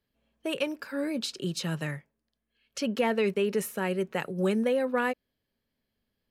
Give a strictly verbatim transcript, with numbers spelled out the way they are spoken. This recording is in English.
They encouraged each other. Together, they decided that when they arrived